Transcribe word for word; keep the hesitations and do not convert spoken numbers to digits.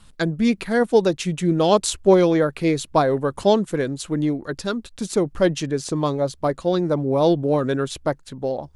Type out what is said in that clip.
And be careful that you do not spoil your case by overconfidence when you attempt to sow prejudice among us by calling them well-born and respectable.